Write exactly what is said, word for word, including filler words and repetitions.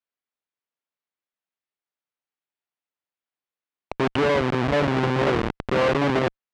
کجا